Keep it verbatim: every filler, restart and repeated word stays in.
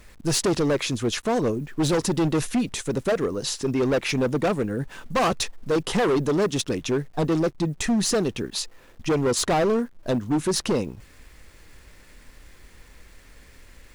The state elections which followed resulted in defeat for the Federalists in the election of the governor, but they carried the legislature and elected two senators, General Schuyler and Rufus King.